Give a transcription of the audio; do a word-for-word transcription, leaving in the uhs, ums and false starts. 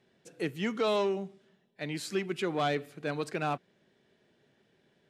If you go and you sleep with your wife, then what's going to happen?